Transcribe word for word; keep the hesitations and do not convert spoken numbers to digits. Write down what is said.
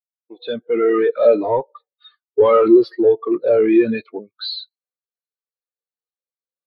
for temporary ad hoc wireless local area networks.